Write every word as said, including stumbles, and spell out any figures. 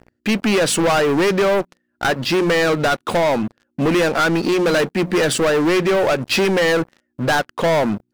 p p s y radio at gmail dot com. Muli ang aming email ay p p s y radio at gmail dot com.